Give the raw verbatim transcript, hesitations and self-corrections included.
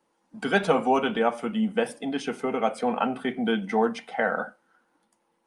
Dritter wurde der für die Westindische Föderation antretende George Kerr.